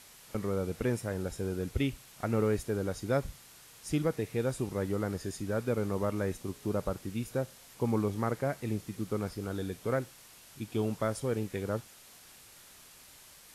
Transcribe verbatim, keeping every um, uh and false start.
En rueda de prensa en la sede del P R I, al noroeste de la ciudad, Silva Tejeda subrayó la necesidad de renovar la estructura partidista como los marca el Instituto Nacional Electoral, y que un paso era integrar